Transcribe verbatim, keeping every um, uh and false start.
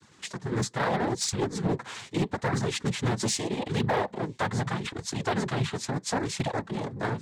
что-то настраивается, след звук, и потом, значит, начинается серия, либо он так заканчивается, и так заканчивается. Вот целый сериал клиент, да.